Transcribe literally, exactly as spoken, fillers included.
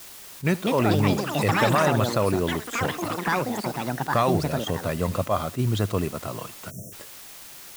Nyt oli niin, että maailmassa oli ollut sota. Kauhea sota, jonka pahat ihmiset olivat aloittaneet.